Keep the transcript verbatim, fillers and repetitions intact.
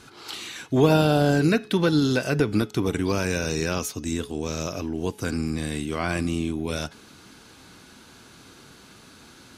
ونكتب الأدب، نكتب الرواية يا صديق، والوطن يعاني و